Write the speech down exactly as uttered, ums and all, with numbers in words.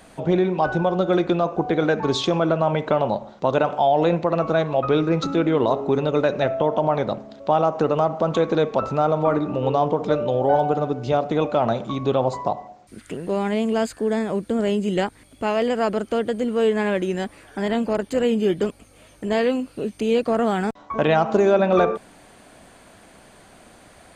മൊബൈലിൽ മതിമറന്ന് കളിക്കുന്ന കുട്ടികളുടെ ദൃശ്യമല്ല നാം ഈ കാണുന്നത്. പകരം ഓൺലൈൻ പഠനത്തിനായി മൊബൈൽ റേഞ്ച് തേടിയുള്ള കുരുന്നുകളുടെ നെട്ടോട്ടമാണിത്. പാലാ തിടനാട് പഞ്ചായത്തിലെ പതിനാലാം വാർഡിൽ മൂന്നാം തൊട്ടിലെ നൂറോളം വരുന്ന വിദ്യാർത്ഥികൾക്കാണ് ഈ ദുരവസ്ഥ. ഓൺലൈൻ ക്ലാസ് കൂടാൻ ഒട്ടും റേഞ്ച് ഇല്ല. പകല് റബ്ബർ തോട്ടത്തിൽ പോയിരുന്നാണ് പഠിക്കുന്നത്. അന്നേരം കുറച്ച് റേഞ്ച് കിട്ടും, എന്നാലും തീരെ കുറവാണ്. രാത്രികാലങ്ങളിലെ